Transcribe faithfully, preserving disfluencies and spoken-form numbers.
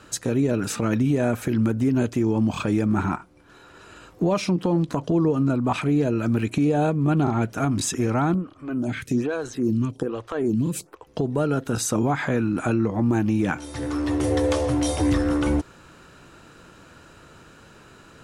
العسكرية الإسرائيلية في المدينة ومخيمها. واشنطن تقول أن البحرية الأمريكية منعت أمس إيران من احتجاز ناقلتي نفط قبالة السواحل العمانية.